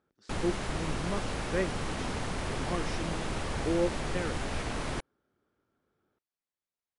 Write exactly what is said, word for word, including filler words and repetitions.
the spokesman must beg the Martians or perish.